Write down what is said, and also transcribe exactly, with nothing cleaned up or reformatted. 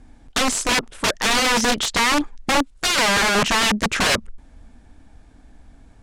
I slept for hours each day and thoroughly enjoyed the trip.